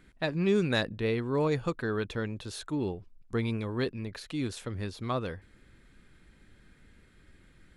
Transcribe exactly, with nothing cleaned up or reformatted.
At noon that day, Roy Hooker returned to school, bringing a written excuse from his mother.